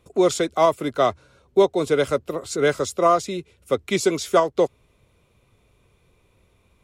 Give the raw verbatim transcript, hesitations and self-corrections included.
oor Suid-Afrika, ook ons registrasie verkiesingsveldtog